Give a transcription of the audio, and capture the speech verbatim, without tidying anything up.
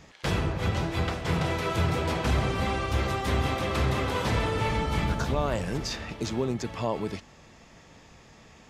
The client is willing to part with a